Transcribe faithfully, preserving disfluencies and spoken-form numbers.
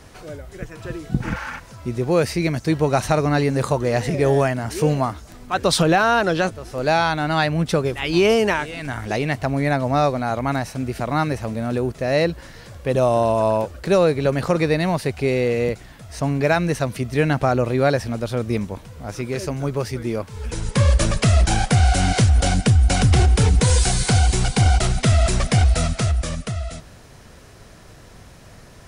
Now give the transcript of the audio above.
Bueno, gracias, Chori. Y te puedo decir que me estoy por casar con alguien de hockey, así que buena, suma. Pato Solano, ya. Pato Solano, no, hay mucho que... La Hiena. La Hiena, la Hiena está muy bien acomodado con la hermana de Santi Fernández, aunque no le guste a él. Pero creo que lo mejor que tenemos es que son grandes anfitrionas para los rivales en el tercer tiempo. Así que eso es muy positivo.